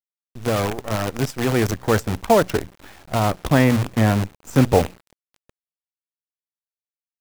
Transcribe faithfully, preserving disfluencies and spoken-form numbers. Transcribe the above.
though, uh, this really is a course in poetry, uh, plain and simple.